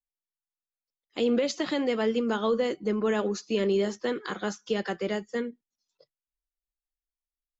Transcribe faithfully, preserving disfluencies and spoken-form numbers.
Hainbeste jende baldin bagaude denbora guztian idazten, argazkiak ateratzen...